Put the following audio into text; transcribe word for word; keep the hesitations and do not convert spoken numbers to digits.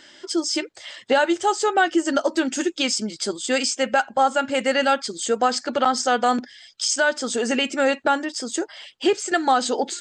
çalışayım. Rehabilitasyon merkezlerinde atıyorum çocuk gelişimci çalışıyor. İşte bazen P D R'ler çalışıyor. Başka branşlardan kişiler çalışıyor. Özel eğitim öğretmenleri çalışıyor. Hepsinin maaşı otuz